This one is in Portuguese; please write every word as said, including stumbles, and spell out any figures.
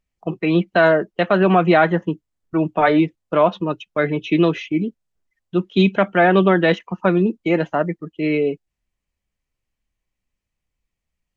Compensa até fazer uma viagem assim para um país próximo, tipo Argentina ou Chile, do que ir pra praia no Nordeste com a família inteira, sabe? Porque